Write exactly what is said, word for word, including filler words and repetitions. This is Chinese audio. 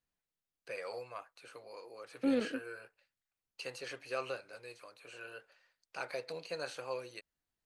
北欧嘛，就是我我这边嗯是天气是比较冷的那种，就是大概冬天的时候也。